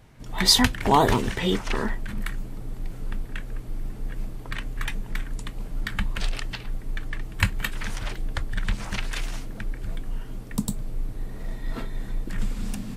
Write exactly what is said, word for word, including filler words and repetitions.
Why is there blood on the paper?